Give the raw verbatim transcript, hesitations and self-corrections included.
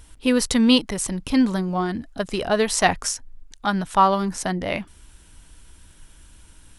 He was to meet this enkindling one of the other sex on the following Sunday.